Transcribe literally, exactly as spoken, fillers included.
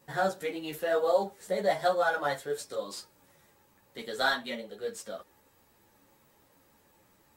the house bidding you farewell, stay the hell out of my thrift stores. Because I'm getting the good stuff.